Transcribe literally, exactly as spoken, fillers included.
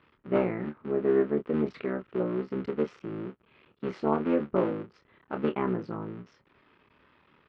There, where the river Themyscira flows into the sea, he saw the abodes of the Amazons.